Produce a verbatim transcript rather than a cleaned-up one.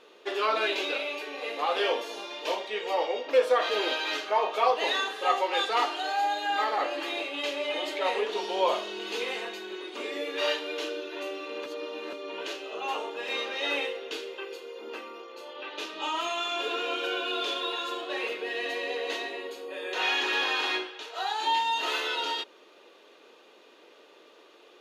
Melhor ainda. Valeu. Vamos que vamos. Vamos começar com Cal Calton pra começar. Maravilha. Música muito boa.